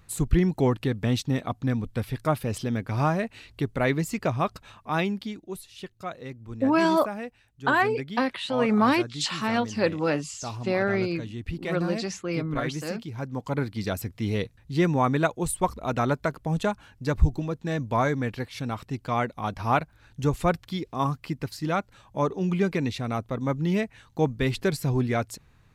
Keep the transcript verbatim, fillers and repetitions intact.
Supreme court के bench ने अपने मुत्तफ़िका फैसले में कहा है कि प्राइवेसी का हक आइन की उस शिक का एक बुनियादी well, हिस्सा है जो जिंदगी actually, और आज़ादी की ज़ामिन है। ताहम अदालत का ये भी कहना है कि प्राइवेसी की हद मुकर्रर की जा सकती है। ये मामला उस वक्त अदालत तक पहुंचा जब हुकूमत ने बायोमेट्रिक शनाख्ती कार्ड आधार, जो फ़र्द की आँख की तफसीलात और उंगलियों के निशानात पर मबनी है, को बेशतर सहूलियात